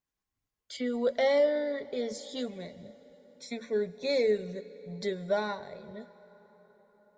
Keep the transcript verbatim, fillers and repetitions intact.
To err is human, to forgive divine.